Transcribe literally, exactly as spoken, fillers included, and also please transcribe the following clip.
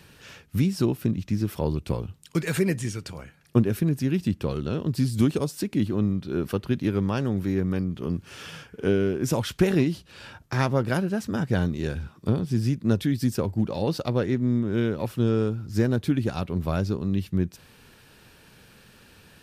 Wieso finde ich diese Frau so toll? Und er findet sie so toll. Und er findet sie richtig toll, ne? Und sie ist durchaus zickig und äh, vertritt ihre Meinung vehement und äh, ist auch sperrig. Aber gerade das mag er an ihr. Ne? Sie sieht, natürlich sieht sie auch gut aus, aber eben äh, auf eine sehr natürliche Art und Weise und nicht mit